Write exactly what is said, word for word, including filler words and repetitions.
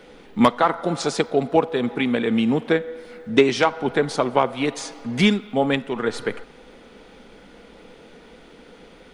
Măcar cum să se comporte în primele minute, deja putem salva vieți din momentul respectiv.